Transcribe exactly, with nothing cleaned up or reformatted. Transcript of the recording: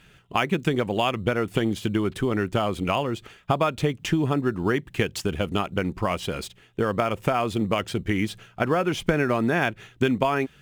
I could think of a lot of better things to do with two hundred thousand dollars. How about take two hundred rape kits that have not been processed? They're about one thousand bucks a piece. I'd rather spend it on that than buying